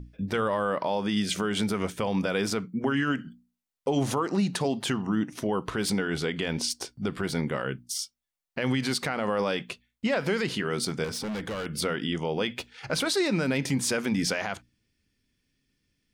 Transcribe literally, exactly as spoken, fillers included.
there are all these versions of a film that is a where you're overtly told to root for prisoners against the prison guards. And we just kind of are like, yeah, they're the heroes of this and the guards are evil. Like, especially in the nineteen seventies, I have